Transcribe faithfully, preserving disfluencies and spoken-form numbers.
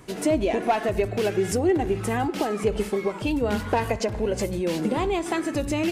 Mteja kupata vyakula vizuri na vitamu kuanzia kifungua kinywa mpaka chakula cha jioni. Ndani ya Sunset Hotel